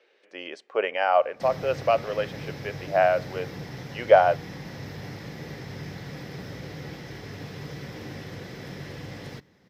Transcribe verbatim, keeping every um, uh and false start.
fifty is putting out, and talk to us about the relationship fifty has with you guys.